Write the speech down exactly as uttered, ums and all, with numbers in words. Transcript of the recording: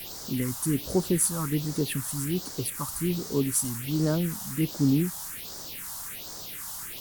Il a été professeur d'éducation physique et sportive au lycée bilingue d'Ekunui,